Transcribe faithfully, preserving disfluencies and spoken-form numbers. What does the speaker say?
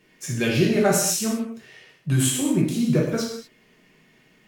C'est de la génération de sons, mais qui, d'après ce